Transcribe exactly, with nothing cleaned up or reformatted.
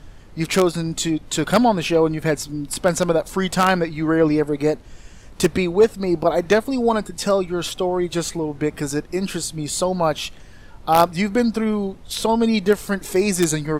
you've chosen to, to come on the show, and you've had some spend some of that free time that you rarely ever get to be with me. But I definitely wanted to tell your story just a little bit because it interests me so much. Uh, you've been through so many different phases in your